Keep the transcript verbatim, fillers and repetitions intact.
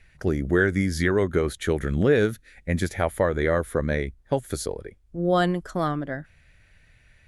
where these zero-ghost children live and just how far they are from a health facility. One kilometer.